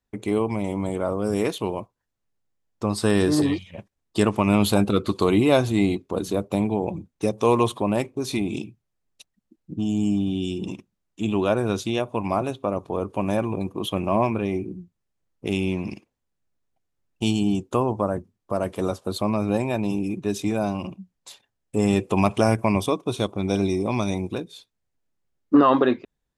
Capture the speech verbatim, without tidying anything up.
que yo me, me gradué de eso. Entonces, Ujú. eh, quiero poner un centro de tutorías y pues ya tengo ya todos los conectes y, y, y lugares así ya formales para poder ponerlo, incluso el nombre y, y, y todo para, para que las personas vengan y decidan eh, tomar clases con nosotros y aprender el idioma de inglés. No, hombre,